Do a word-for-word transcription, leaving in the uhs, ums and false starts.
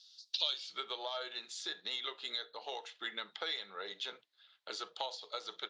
closer to the lode in Sydney, looking at the Hawkesbury Nepean region as a possible as a